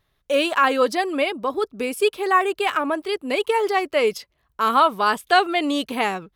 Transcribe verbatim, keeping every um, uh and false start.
एहि आयोजनमे बहुत बेसी खेलाड़ीकेँ आमन्त्रित नहि कयल जाइत अछि। अहाँ वास्तवमे नीक होयब!